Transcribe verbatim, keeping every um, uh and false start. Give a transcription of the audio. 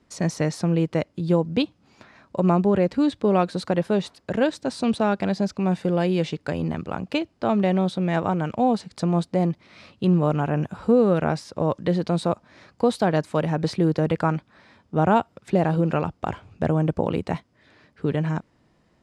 ses som lite jobbig. Om man bor i ett husbolag så ska det först röstas som saken och sen ska man fylla i och skicka in en blankett. Och om det är någon som är av annan åsikt så måste den invånaren höras. Och dessutom så kostar det att få det här beslutet och det kan vara flera hundralappar beroende på lite hur den här